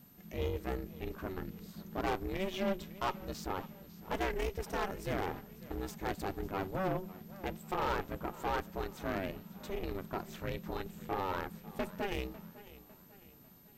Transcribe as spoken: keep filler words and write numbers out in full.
even increments. But I've measured up the site. I don't need to start at zero. In this case, I think I will. At five, we've got five point three. ten, we've got three point five. fifteen,